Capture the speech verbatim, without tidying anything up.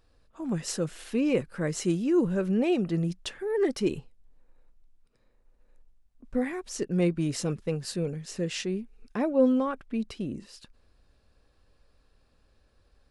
"Oh, my Sophia," cries he, "you have named an eternity." "Perhaps it may be something sooner," says she. "I will not be teased."